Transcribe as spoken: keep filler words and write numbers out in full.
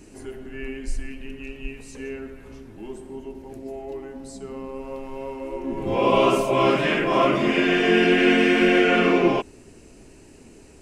Церкви соединений всех, Господу помолимся. Господи, помилуй.